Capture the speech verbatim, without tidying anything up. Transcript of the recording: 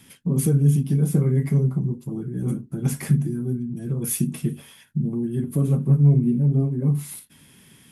O sea, ni siquiera sabría cómo, cómo podría adaptar las cantidades de dinero, así que me voy a ir por la más mundial, ¿no?